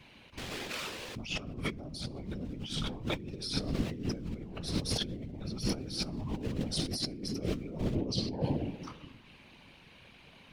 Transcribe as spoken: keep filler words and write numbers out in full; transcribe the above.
Наша финансовая экономическая кризис требует просто стремления заставить самых опытных специалистов мира голословом.